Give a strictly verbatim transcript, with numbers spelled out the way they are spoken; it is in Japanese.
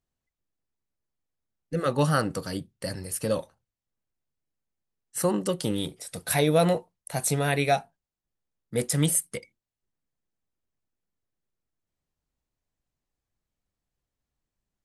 で、まあご飯とか行ったんですけど、その時にちょっと会話の立ち回りがめっちゃミスって。